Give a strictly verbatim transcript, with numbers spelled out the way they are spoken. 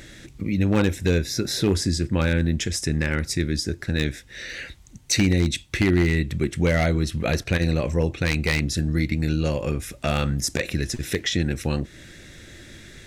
You know, one of the sources of my own interest in narrative is the kind of teenage period, which where I was I was playing a lot of role-playing games and reading a lot of um, speculative fiction of one